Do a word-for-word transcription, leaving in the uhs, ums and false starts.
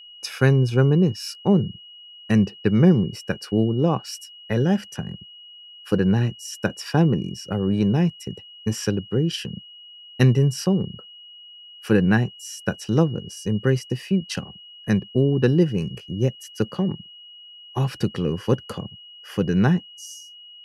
friends reminisce on, and the memories that will last a lifetime, for the nights that families are reunited in celebration and in song, for the nights that lovers embrace the future and all the living yet to come. Afterglow Vodka for the nights.